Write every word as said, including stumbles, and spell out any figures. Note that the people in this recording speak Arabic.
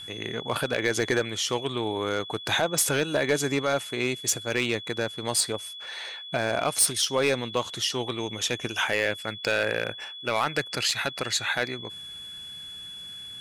إيه، واخد اجازه كده من الشغل، وكنت حابب استغل الاجازه دي بقى في ايه، في سفريه كده، في مصيف. آه، افصل شويه من ضغط الشغل ومشاكل الحياه. فانت آه، لو عندك ترشيحات ترشحها لي يبقى